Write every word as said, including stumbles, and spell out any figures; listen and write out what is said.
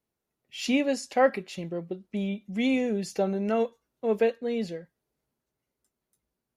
Shiva's target chamber would be reused on the Novette laser.